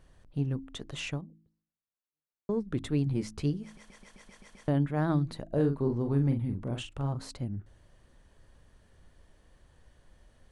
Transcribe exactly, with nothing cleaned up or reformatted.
He looked at the shop, between his teeth, turned round to ogle the women who brushed past him.